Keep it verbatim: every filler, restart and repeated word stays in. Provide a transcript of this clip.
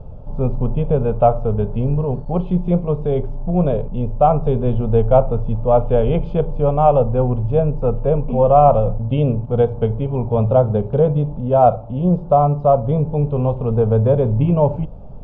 sunt scutite de taxă de timbru, pur și simplu se expune instanței de judecată situația excepțională de urgență temporară din respectivul contract de credit, iar instanța, din punctul nostru de vedere, din oficiu,